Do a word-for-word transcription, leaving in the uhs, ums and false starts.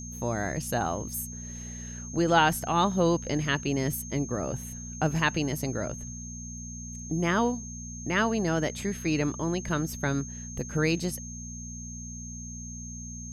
for ourselves. We lost all hope and happiness and growth, of happiness and growth. Now, now we know that true freedom only comes from the courageous